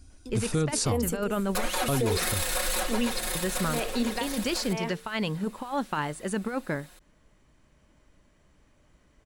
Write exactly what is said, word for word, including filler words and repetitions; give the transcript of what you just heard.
is expected to vote on the website this month, in addition to defining who qualifies as a broker.